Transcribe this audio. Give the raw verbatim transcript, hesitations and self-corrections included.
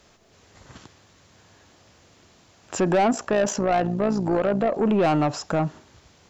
цыганская свадьба с города ульяновска